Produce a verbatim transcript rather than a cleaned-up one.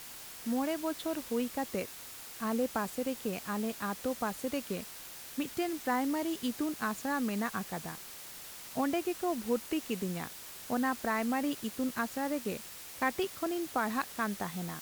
ᱢᱚᱬᱮ ᱵᱚᱪᱷᱚᱨ ᱦᱩᱭ ᱠᱟᱛᱮᱫ ᱟᱞᱮ ᱯᱟᱥᱮ ᱨᱮᱜᱮ ᱟᱞᱮ ᱟᱛᱳ ᱯᱟᱥᱮ ᱨᱮᱜᱮ ᱢᱤᱫᱴᱮᱱ ᱯᱨᱟᱭᱢᱟᱨᱤ ᱤᱛᱩᱱ ᱟᱥᱲᱟ ᱢᱮᱱᱟᱜ ᱟᱠᱟᱫᱟ᱾ ᱚᱸᱰᱮ ᱜᱮᱠᱚ ᱵᱷᱚᱨᱛᱤ ᱠᱤᱫᱤᱧᱟ᱾ ᱚᱱᱟ ᱯᱨᱟᱭᱢᱟᱨᱤ ᱤᱛᱩᱱ ᱟᱥᱲᱟ ᱨᱮᱜᱮ ᱠᱟᱹᱴᱤᱡ ᱠᱷᱚᱱᱤᱧ ᱯᱟᱲᱦᱟᱜ ᱠᱟᱱ ᱛᱟᱦᱮᱱᱟ᱾